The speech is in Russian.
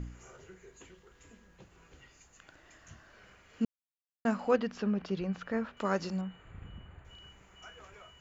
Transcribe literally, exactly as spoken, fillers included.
находится мариинская впадина